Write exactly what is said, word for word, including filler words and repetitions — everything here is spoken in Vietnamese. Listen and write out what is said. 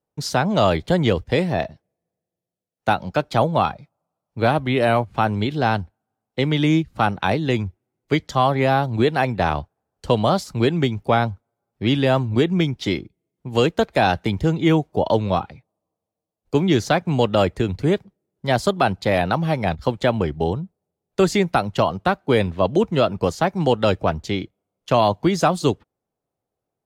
sáng ngời cho nhiều thế hệ. Tặng các cháu ngoại Gabriel Phan Mỹ Lan, Emily Phan Ái Linh, Victoria Nguyễn Anh Đào, Thomas Nguyễn Minh Quang, William Nguyễn Minh Trị, với tất cả tình thương yêu của ông ngoại. Cũng như sách Một đời thương thuyết, nhà xuất bản Trẻ năm hai không một bốn, tôi xin tặng trọn tác quyền và bút nhuận của sách Một đời quản trị cho Quỹ Giáo dục